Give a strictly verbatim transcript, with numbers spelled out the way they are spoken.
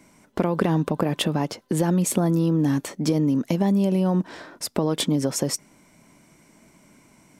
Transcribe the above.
program pokračovať zamyslením nad denným evanjeliom spoločne so sestrou